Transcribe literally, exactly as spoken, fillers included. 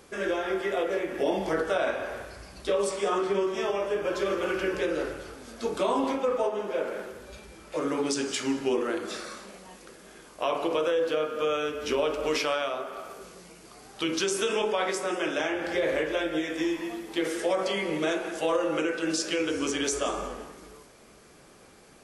लगाएं कि अगर एक बॉम्ब फटता है, क्या उसकी आंखें होती हैं औरतें, बच्चे और मिलिटेंट के अंदर? तो गांव के ऊपर बॉम्बिंग कर रहे हैं और लोगों से झूठ बोल रहे हैं। आपको पता है जब जॉर्ज बुश आया तो जिस दिन वो पाकिस्तान में लैंड किया, हेडलाइन ये थी कि fourteen men foreign militants killed in Waziristan.